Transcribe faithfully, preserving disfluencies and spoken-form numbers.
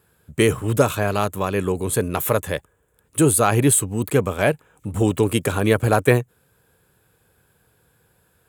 بیہودہ خیالات والے لوگوں سے نفرت ہے جو ظاہری ثبوت کے بغیر بھوتوں کی کہانیاں پھیلاتے ہیں۔